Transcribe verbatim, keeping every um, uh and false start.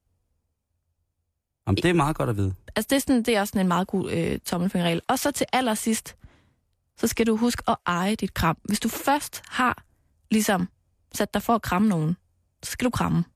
Jamen, det er meget godt at vide. Altså, det er, sådan, det er også sådan en meget god øh, tommelfingerregel. Og så til allersidst, så skal du huske at eje dit kram. Hvis du først har ligesom sat dig for at kramme nogen, så skal du kramme.